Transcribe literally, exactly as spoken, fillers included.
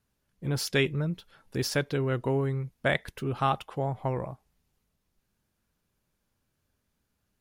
In a statement, they said they were going back to hardcore horror.